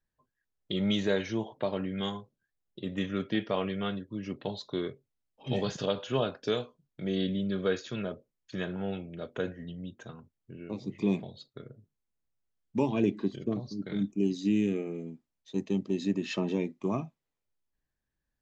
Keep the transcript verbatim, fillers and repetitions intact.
et mise à jour par l'humain et développée par l'humain. Du coup, je pense que on Oui. restera toujours acteur, mais l'innovation n'a finalement n'a pas de limite, hein. Je, Ça, c'est je clair. pense que Bon, allez, je Christian, pense que c'était un plaisir, euh, c'était un plaisir d'échanger avec toi.